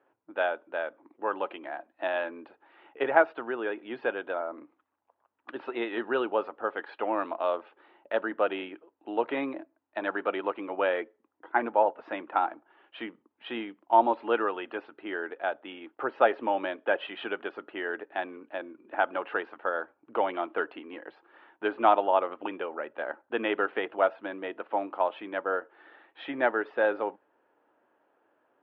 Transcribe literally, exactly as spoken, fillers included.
that that we're looking at, and it has to really, like you said, it um, it's it really was a perfect storm of everybody looking and everybody looking away, kind of all at the same time. She she almost literally disappeared at the precise moment that she should have disappeared, and and have no trace of her going on thirteen years. There's not a lot of window right there. The neighbor, Faith Westman, made the phone call. She never she never says, oh,